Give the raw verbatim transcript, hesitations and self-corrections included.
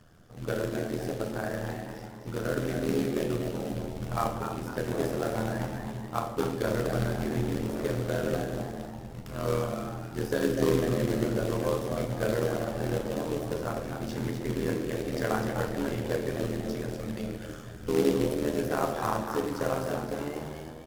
गरड़ विधि से बताया है। गरड़ विधि आपको किस तरीके से लगाना है, आपको गरड़ बना के देखिए, इसके अंदर जैसे जो मैंने विधि का लोग उसमें गरड़ बनाते जाते हैं, उसके साथ पीछे मिट्टी भी रखी चढ़ाने पड़ती है करके तो नीचे समथिंग, तो उसमें जैसे आप हाथ से भी चढ़ा सकते हैं